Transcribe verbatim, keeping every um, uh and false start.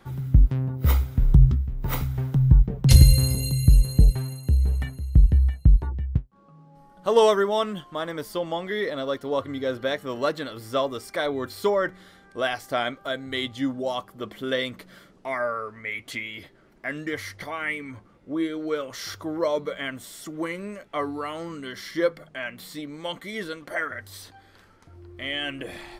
Hello everyone, my name is Soulmonger, and I'd like to welcome you guys back to The Legend of Zelda Skyward Sword. Last time, I made you walk the plank, arr matey. And this time, we will scrub and swing around the ship and see monkeys and parrots. And